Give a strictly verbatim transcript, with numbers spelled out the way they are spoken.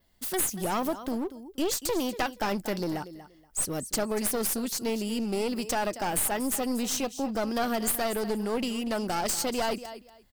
Office ಯಾವತ್ತೂ ಇಷ್ಟು ನೀಟಾಗಿ ಕಾಣ್ತಿರ್ಲಿಲ್ಲ. ಸ್ವಚ್ಛಗೊಳಿಸೋ ಸೂಚನೆಲಿ ಮೇಲ್ವಿಚಾರಕ ಸಣ್ಣ ಸಣ್ಣ ವಿಷಯಕ್ಕೂ ಗಮನ ಹರಿಸ್ತಾ ಇರೋದನ್ನ ನೋಡಿ ನಂಗೆ ಆಶ್ಚರ್ಯ ಆಯ್ತು.